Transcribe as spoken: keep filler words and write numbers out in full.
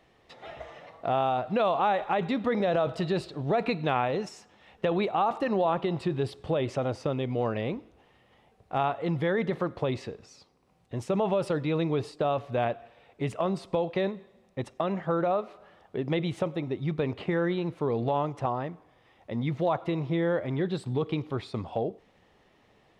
Uh, no, I, I do bring that up to just recognize that we often walk into this place on a Sunday morning uh, in very different places. And some of us are dealing with stuff that is unspoken, it's unheard of. It may be something that you've been carrying for a long time, and you've walked in here and you're just looking for some hope.